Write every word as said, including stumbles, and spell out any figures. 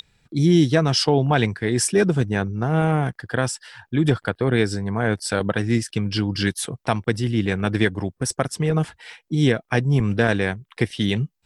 И я нашел маленькое исследование на как раз людях, которые занимаются бразильским джиу-джитсу. Там поделили на две группы спортсменов, и одним дали кофеин,